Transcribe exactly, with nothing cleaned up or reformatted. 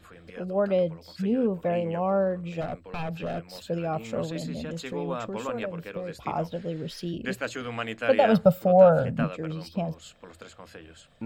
awarded new, very large uh, projects for the offshore wind industry, which were sort of very positively received. But that was before New Jersey's cancer.